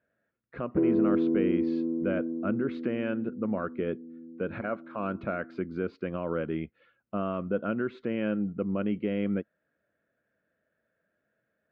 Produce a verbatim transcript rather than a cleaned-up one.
companies in our space that understand the market, that have contacts existing already, um, that understand the money game that